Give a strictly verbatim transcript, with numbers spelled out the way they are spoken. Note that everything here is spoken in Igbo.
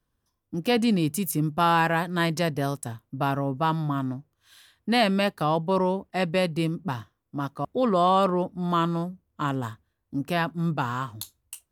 nke dị n'etiti mpaghara Niger Delta bara ụba mmanụ, na-eme ka ọ bụrụ ebe dị mkpa maka ụlọ ọrụ mmanụ ala nke mba ahụ.